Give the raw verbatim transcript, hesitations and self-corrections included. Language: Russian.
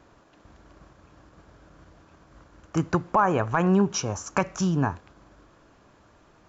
ты тупая вонючая скотина